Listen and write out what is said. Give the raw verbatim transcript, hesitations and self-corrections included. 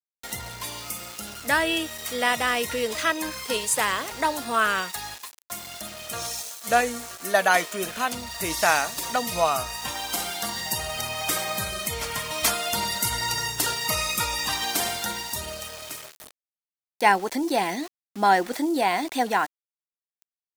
Đây là đài truyền thanh thị xã Đông Hòa. Đây là đài truyền thanh thị xã Đông Hòa. Chào quý thính giả, mời quý thính giả theo dõi